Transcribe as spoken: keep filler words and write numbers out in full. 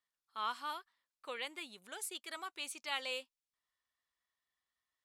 ஆஹா, குழந்தை இவ்ளோ சீக்கிரமா பேசிட்டாளே!